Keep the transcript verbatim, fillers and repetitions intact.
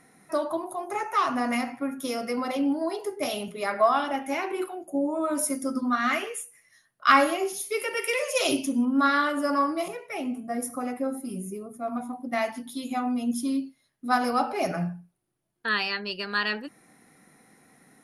estou como contratada, né? Porque eu demorei muito tempo e agora até abrir concurso e tudo mais, aí a gente fica daquele jeito, mas eu não me arrependo da escolha que eu fiz. E foi uma faculdade que realmente valeu a pena. Ai, amiga, maravilhoso.